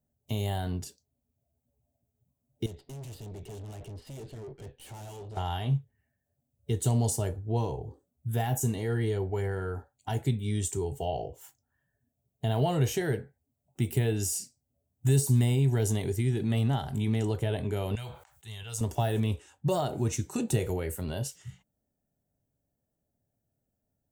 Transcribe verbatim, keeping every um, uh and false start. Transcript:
And it's interesting because when I can see it through a child's eye, it's almost like, whoa, that's an area where I could use to evolve. And I wanted to share it because this may resonate with you, that may not. You may look at it and go, nope, you know, it doesn't apply to me. But what you could take away from this